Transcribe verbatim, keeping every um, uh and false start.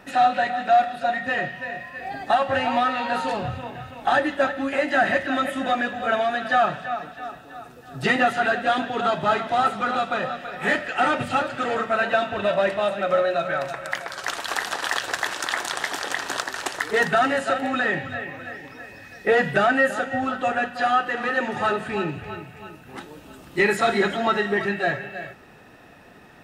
साल का इक़्तिदार तुसा दिते अपने ईमान नाल दसो आज तक कोई एजा एक मंसूबा में को गणवावे चा जेजा साडा जामपुर दा बाईपास बनदा पे एक अरब सात करोड़ रुपए दा जामपुर दा बाईपास में बनवेंदा पिया ये दाने स्कूल है ये दाने स्कूल तोड़ा चाहते मेरे मुखालफीन जेरे सारी हुकूमत बैठे